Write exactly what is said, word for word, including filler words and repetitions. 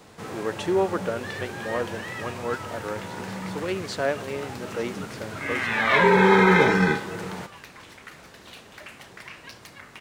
We were too overdone to make more than one-word utterances, so waiting silently in the blazing sun, closing our eyes.